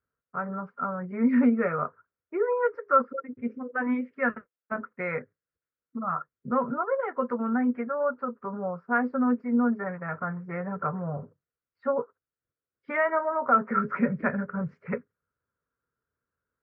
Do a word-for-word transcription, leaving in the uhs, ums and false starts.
あります。あの、牛乳以外は。牛乳はちょっと正直そんなに好きじゃなくて、まあ、の飲めないこともないけど、ちょっともう最初のうちに飲んじゃうみたいな感じで、なんかもう、しょ嫌いなものから手をつけるみたいな感じで。